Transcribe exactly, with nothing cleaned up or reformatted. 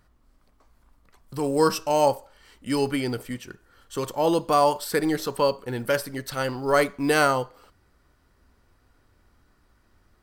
the worse off you'll be in the future. So it's all about setting yourself up and investing your time right now